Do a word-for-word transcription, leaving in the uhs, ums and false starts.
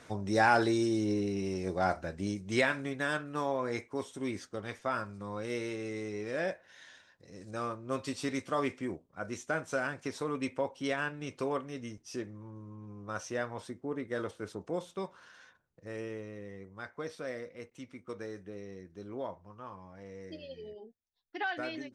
mondiali, guarda, di, di anno in anno e costruiscono e fanno e eh, eh, no- non ti ci ritrovi più. A distanza anche solo di pochi anni torni e dici, "Mm, ma siamo sicuri che è lo stesso posto?" Eh, ma questo è, è tipico de- de- dell'uomo, no? Sì, Eh, però sta almeno di-